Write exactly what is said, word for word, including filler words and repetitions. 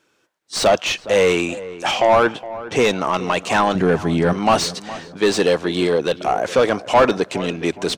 such a hard pin on my calendar every year, a must visit every year, that I feel like I'm part of the community at this